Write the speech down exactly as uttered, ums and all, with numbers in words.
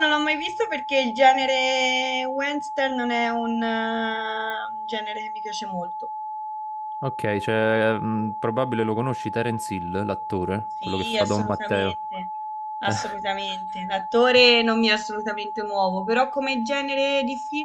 Non l'ho mai visto perché il genere western non è un eh, genere che mi piace molto. Ok, cioè, mh, probabile lo conosci Terence Hill, l'attore, quello che Sì, fa Don Matteo. assolutamente, assolutamente. L'attore non mi è assolutamente nuovo, però come genere di film